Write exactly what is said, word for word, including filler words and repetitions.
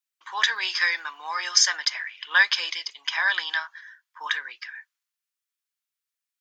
Puerto Rico Memorial Cemetery, located in Carolina, Puerto Rico.